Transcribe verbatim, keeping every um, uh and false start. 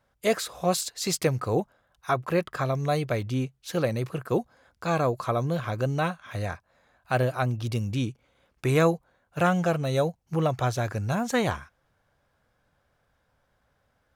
Exhaust सिस्टेमखौ upgrade खालामनाय बायदि सोलायनायफोरखौ काराव खालामनो हागोन ना हाया आरो आं गिदों दि बेयाव रां गारनायाव मुलाम्फा जागोन ना जाया।